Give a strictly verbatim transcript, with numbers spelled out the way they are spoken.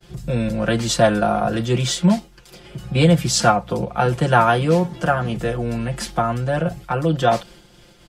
un reggisella leggerissimo, viene fissato al telaio tramite un expander alloggiato